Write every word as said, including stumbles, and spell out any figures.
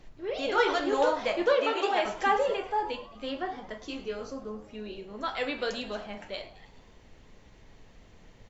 really they don't even you know don't, that you don't even really know eh sekali later they they even have the kids they also don't feel it you know not everybody will have that